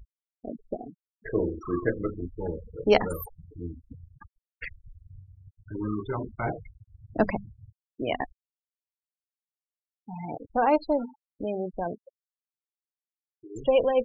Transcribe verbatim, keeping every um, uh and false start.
So. Cool. So we kept looking forward to it. Yes. Mm. And we'll jump back. Okay. Yeah. Alright, so I should maybe jump straight leg